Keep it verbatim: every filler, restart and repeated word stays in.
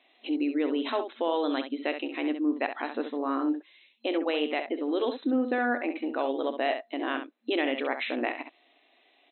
can be really helpful and, like you said, can kind of move that process along in a way that is a little smoother and can go a little bit in a, you know, in a direction that